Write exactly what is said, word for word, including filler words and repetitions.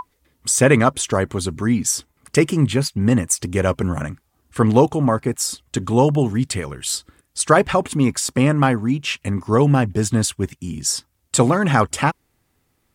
Setting up Stripe was a breeze, taking just minutes to get up and running. From local markets to global retailers, Stripe helped me expand my reach and grow my business with ease. To learn how Tap